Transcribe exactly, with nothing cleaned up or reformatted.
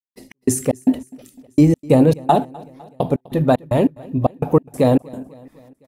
Scanned. These scanners are operated by hand barcode scanner.